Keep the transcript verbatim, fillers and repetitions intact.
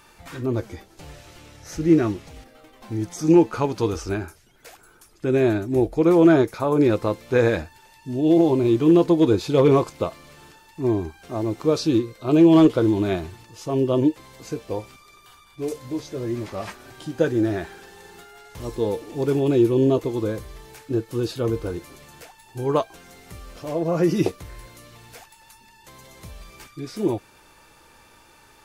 なんだっけ、スリナム蜜の兜ですね。でね、もうこれをね買うにあたってもうねいろんなとこで調べまくった。うん、あの詳しい姉子なんかにもね三段セット ど, どうしたらいいのか聞いたりね、あと俺もねいろんなとこでネットで調べたり。ほらかわいいメスの